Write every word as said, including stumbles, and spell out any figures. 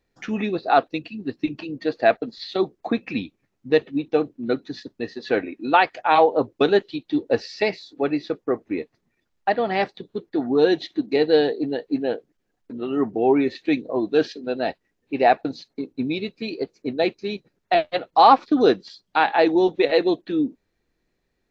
truly without thinking. The thinking just happens so quickly that we don't notice it necessarily. Like our ability to assess what is appropriate. I don't have to put the words together in a, in a, in a laborious string, oh, this and then that. It happens immediately, it's innately, and afterwards I, I will be able to